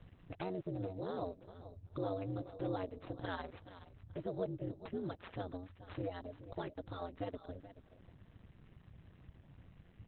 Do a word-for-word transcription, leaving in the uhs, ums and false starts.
Anything in the world glowing looks delighted surprise. If it wouldn't be too much trouble, she added, quite apologetically.